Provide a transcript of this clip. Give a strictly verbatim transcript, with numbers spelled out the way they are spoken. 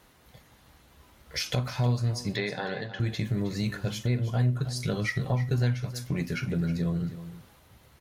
Stockhausens Idee einer intuitiven Musik hat neben rein künstlerischen auch gesellschaftspolitische Dimensionen.